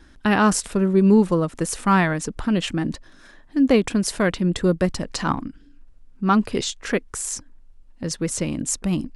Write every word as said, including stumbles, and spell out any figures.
I asked for the removal of this friar as a punishment, and they transferred him to a better town. Monkish tricks, as we say in Spain.